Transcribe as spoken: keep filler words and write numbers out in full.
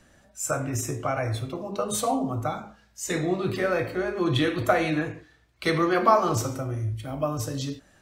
saber separar isso. Eu tô contando só uma, tá? Segundo que, ela, que o Diego tá aí, né? Quebrou minha balança também. Tinha uma balança de